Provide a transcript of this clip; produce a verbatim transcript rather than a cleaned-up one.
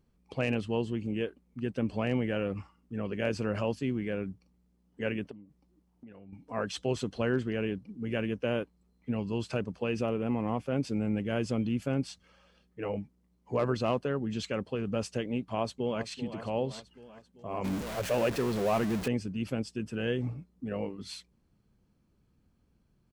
playing as well as we can get get them playing. We got to, you know, the guys that are healthy, we got to we got to get them, you know, our explosive players. We got to we got to get that, you know, those type of plays out of them on offense, and then the guys on defense, you know, whoever's out there, we just got to play the best technique possible, execute the calls. Um, I felt like there was a lot of good things the defense did today. You know, it was